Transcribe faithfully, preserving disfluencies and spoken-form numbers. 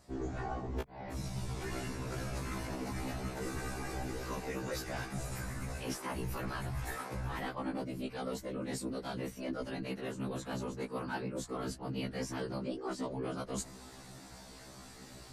Copero Huesca. Estar informado. Aragón ha notificado este lunes un total de ciento treinta y tres nuevos casos de coronavirus correspondientes al domingo, según los datos